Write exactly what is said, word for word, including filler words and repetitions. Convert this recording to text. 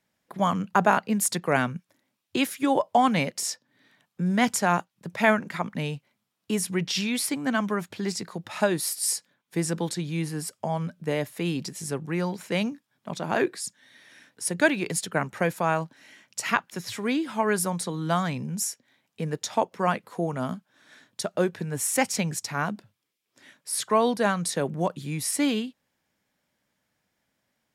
one about Instagram. If you're on it, Meta, the parent company, is reducing the number of political posts visible to users on their feed. This is a real thing, not a hoax. So go to your Instagram profile, tap the three horizontal lines in the top right corner to open the Settings tab, scroll down to What You See,